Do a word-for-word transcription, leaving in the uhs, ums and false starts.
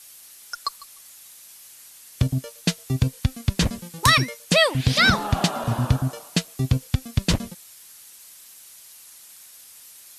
One, two, go!